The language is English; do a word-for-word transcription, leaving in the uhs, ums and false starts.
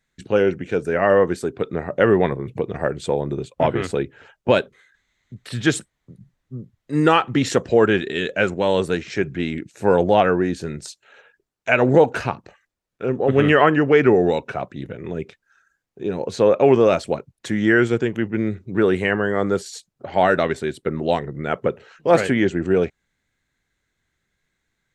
players because they are obviously putting their, every one of them is putting their heart and soul into this, obviously, mm-hmm. but to just not be supported as well as they should be for a lot of reasons at a World Cup, mm-hmm. when you're on your way to a World Cup, even like, you know, so over the last, what, two years, I think we've been really hammering on this hard. Obviously, it's been longer than that, but the last right. two years, we've really